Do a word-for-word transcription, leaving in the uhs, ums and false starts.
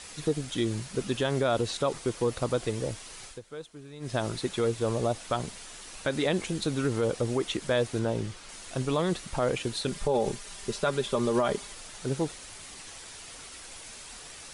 fifth of June that the jangada stopped before Tabatinga, the first Brazilian town situated on the left bank, at the entrance of the river of which it bears the name, and belonging to the parish of Saint Paul, established on the right, a little